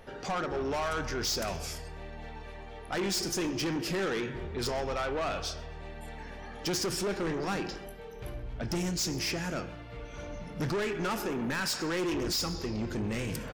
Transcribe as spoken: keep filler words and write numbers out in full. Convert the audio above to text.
part of a larger self. I used to think Jim Carrey is all that I was. Just a flickering light, a dancing shadow, the great nothing masquerading as something you can name.